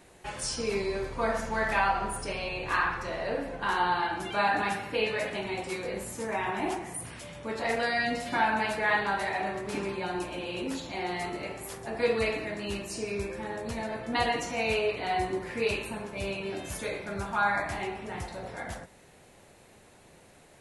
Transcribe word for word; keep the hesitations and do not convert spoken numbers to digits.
To, of course, work out and stay active, um, but my favorite thing I do is ceramics, which I learned from my grandmother at a really young age, and it's a good way for me to kind of, you know, like meditate and create something straight from the heart and connect with her.